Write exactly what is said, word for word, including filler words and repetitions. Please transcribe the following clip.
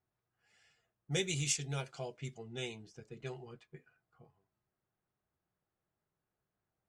Maybe he should not call people names that they don't want to be called.